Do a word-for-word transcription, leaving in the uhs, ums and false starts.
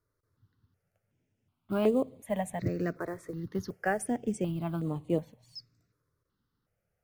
Luego se las arregla para salir de su casa y seguir a los mafiosos.